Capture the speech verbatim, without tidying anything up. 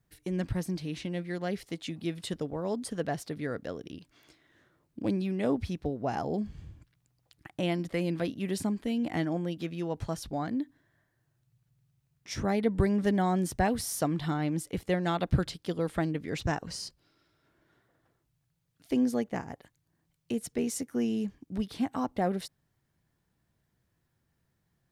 in the presentation of your life that you give to the world to the best of your ability. When you know people well and they invite you to something and only give you a plus one, try to bring the non-spouse sometimes if they're not a particular friend of your spouse. Things like that. It's basically, we can't opt out of